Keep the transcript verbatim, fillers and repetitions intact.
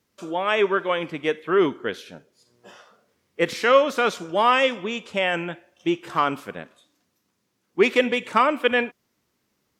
why we're going to get through, Christians. It shows us why we can be confident. We can be confident